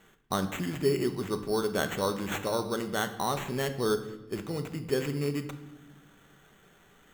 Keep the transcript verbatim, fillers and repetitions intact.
On Tuesday, it was reported that Chargers star running back Austin Ekeler is going to be designated